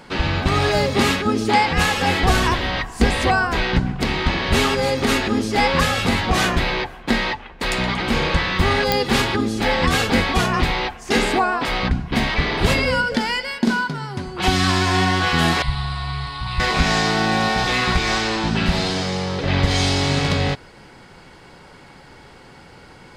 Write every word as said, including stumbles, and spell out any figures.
Voulez-vous coucher avec moi ce soir? Voulez-vous coucher avec moi? Voulez-vous coucher avec moi ce soir? We'll let it mama ride.